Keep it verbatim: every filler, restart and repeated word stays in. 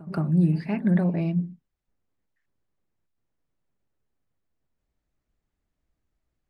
Còn gì khác nữa đâu em.